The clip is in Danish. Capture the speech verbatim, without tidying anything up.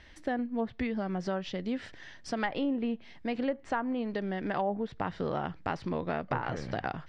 Vores by hedder Mazar Sharif, som er egentlig, man kan lidt sammenligne det med, med Aarhus, bare federe, bare smukkere, bare okay. større.